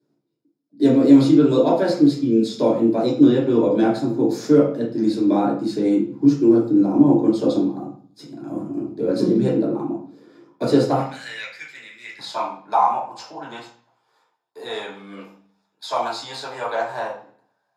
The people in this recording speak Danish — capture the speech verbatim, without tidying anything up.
Jeg må, jeg må sige på den måde, opvaskemaskinen-støjen var ikke noget, jeg blev opmærksom på, før at det ligesom var, at de sagde, husk nu, at den larmer jo kun så så meget. Jeg tænkte, det var altså hjemmehætten, der larmer. Og til at starte med havde jeg købt en hjemmehætte, som larmer utrolig lidt. Øhm, så man siger, så vil jeg jo gerne have